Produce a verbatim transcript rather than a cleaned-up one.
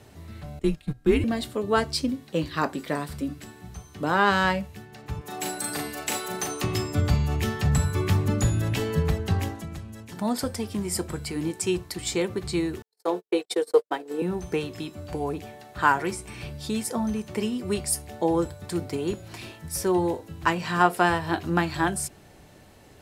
Thank you very much for watching and happy crafting. Bye! I'm also taking this opportunity to share with you some pictures of my new baby boy Harris. He's only three weeks old today, so I have uh, my hands